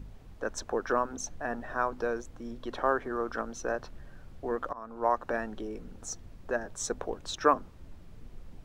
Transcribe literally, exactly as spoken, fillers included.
that support drums, and how does the Guitar Hero drum set work on Rock Band games that supports drum.